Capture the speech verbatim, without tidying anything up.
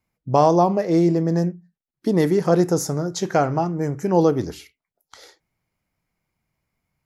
bağlanma eğiliminin bir nevi haritasını çıkarman mümkün olabilir.